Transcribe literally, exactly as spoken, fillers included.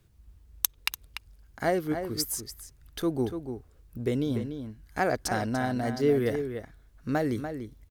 Ivory Coast, Togo, Benin, Alata na Nigeria, Mali,